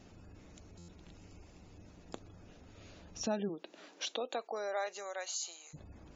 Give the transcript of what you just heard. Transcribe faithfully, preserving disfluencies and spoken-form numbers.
салют что такое радио россии